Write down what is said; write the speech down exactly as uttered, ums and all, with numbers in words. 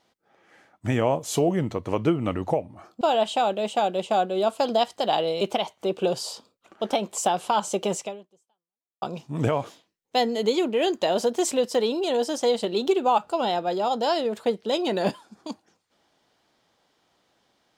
Men jag såg ju inte att det var du när du kom. Bara körde och körde och körde och jag följde efter där i trettio plus. Och tänkte så här, fasiken ska du inte stanna. Ja. Men det gjorde du inte. Och så till slut så ringer du och så säger så, ligger du bakom mig? Jag bara, ja det har jag gjort skitlänge nu.